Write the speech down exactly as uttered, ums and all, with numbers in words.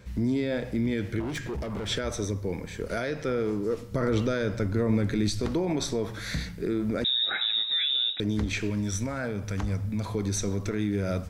не имеют привычку обращаться за помощью. А это порождает огромное количество домыслов. Они ничего не знают, они находятся в отрыве от